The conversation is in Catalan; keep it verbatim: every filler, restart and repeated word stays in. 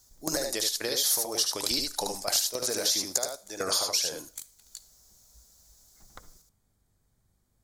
Un any després fou escollit com pastor de la ciutat de Nordhausen.